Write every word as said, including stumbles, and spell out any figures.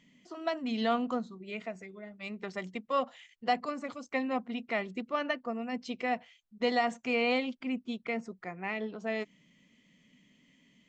Es un mandilón con su vieja seguramente, o sea, el tipo da consejos que él no aplica, el tipo anda con una chica de las que él critica en su canal, o sea,